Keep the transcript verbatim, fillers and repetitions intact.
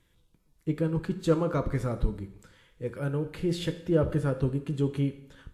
एक अनोखी चमक आपके साथ होगी, एक अनोखी शक्ति आपके साथ होगी कि जो कि